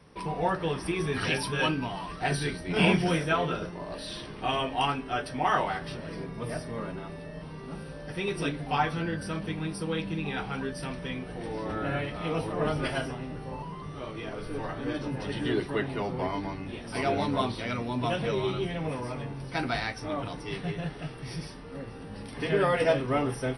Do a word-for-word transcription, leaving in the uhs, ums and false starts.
Oracle of Seasons as the, one as the Game Boy Zelda um, on uh, tomorrow, actually. What's yep. the score right now? I think it's like five hundred something Link's Awakening and one hundred something for... Uh, it was four hundred headline before. Oh, yeah, it was four hundred. Did you do the quick kill bomb on... Yes. I got one bomb. I got a one bomb kill on him. You didn't want to run it. It's kind of by accident, oh. but I'll take it. Did you already have to run the Sentinel?